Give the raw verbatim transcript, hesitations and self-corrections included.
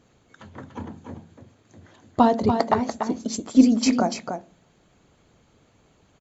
патрик asti истеричка